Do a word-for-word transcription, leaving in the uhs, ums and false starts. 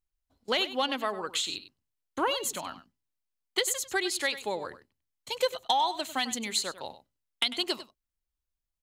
Leg one of our worksheet. Brainstorm. This is pretty straightforward. Think of all the friends in your circle, and think of